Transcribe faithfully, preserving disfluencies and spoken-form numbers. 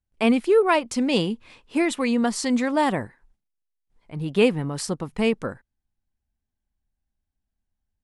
And if you write to me, here's where you must send your letter." And he gave him a slip of paper.